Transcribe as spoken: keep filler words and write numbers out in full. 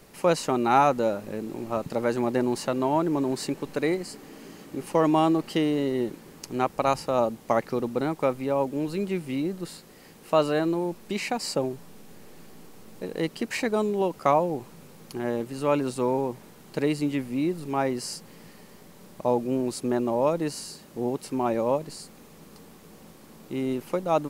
Foi acionada através de uma denúncia anônima no cento e cinquenta e três, informando que na praça do Parque Ouro Branco havia alguns indivíduos fazendo pichação. A equipe chegando no local é, visualizou três indivíduos, mas alguns menores, outros maiores, e foi dado